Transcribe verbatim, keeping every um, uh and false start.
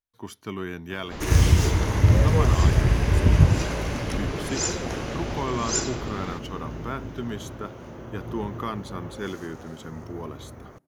keskustelujen jälkeen samana aikana. Yksi. Rukoillaan Ukrainan sodan päättymistä ja tuon kansan selviytymisen puolesta.